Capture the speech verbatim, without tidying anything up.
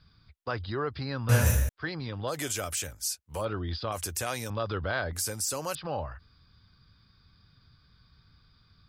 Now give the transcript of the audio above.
like European leather, premium luggage options, buttery soft Italian leather bags, and so much more.